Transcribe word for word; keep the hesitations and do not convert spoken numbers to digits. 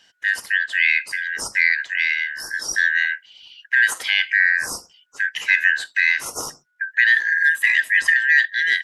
There's tangerines and there's tangerines and there's tenders from Kevin's best.